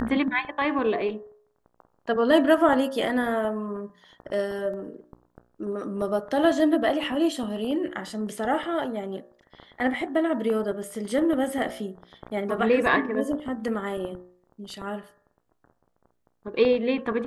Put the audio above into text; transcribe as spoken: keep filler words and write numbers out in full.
تنزلي معايا طيب ولا ايه؟ طب والله برافو عليكي. انا م- آم، م- مبطله جيم بقالي حوالي شهرين، عشان بصراحه يعني انا بحب العب رياضه، بس الجيم بزهق فيه. يعني طب ببقى ليه حاسه بقى ان كده؟ لازم حد معايا. مش عارفه. طب ايه ليه طب انت